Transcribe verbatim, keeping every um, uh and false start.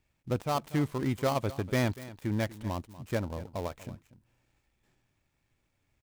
The top two for each office advanced to next month's general election.